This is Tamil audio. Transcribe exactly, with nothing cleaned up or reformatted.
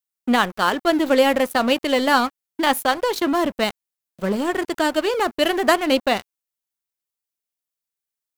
நான் கால்பந்து விளையாடுற சமயத்துலலாம் நான் சந்தோஷமா இருப்பேன். விளையாடுறதுக்காகவே நான் பிறந்ததா நினைப்பேன்.